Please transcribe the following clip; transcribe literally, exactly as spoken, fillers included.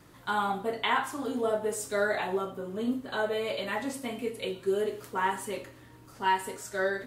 Um, but absolutely love this skirt. I love the length of it, and I just think it's a good classic classic skirt.